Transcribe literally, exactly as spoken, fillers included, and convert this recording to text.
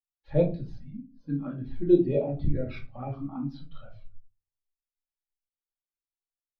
Fantasy sind eine Fülle derartiger Sprachen anzutreffen.